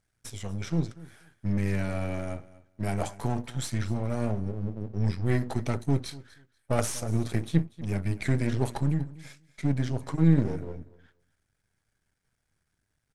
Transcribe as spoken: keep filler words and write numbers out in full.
ce genre de choses. Mais, euh, mais alors, quand tous ces joueurs-là ont, ont- ont joué côte à côte face à l'autre équipe, il n'y avait que des joueurs connus. Que des joueurs connus. euh,